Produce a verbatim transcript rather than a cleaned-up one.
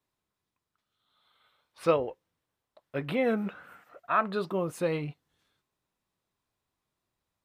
So, again, I'm just going to say